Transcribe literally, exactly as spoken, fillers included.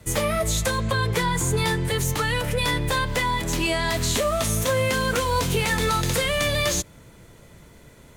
Свет, что погаснет и вспыхнет опять. Я чувствую руки, но ты